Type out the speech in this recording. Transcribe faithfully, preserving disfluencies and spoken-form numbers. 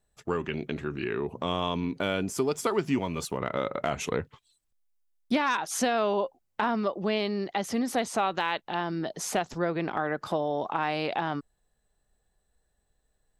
Rogan interview. Um, and so let's start with you on this one, uh, Ashley. Yeah. So um, when, as soon as I saw that um, Seth Rogen article, I um,